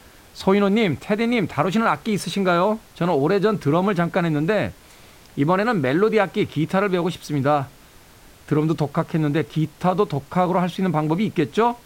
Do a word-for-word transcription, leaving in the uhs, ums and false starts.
소인호님, 테디님 다루시는 악기 있으신가요? 저는 오래전 드럼을 잠깐 했는데 이번에는 멜로디 악기 기타를 배우고 싶습니다. 드럼도 독학했는데 기타도 독학으로 할 수 있는 방법이 있겠죠?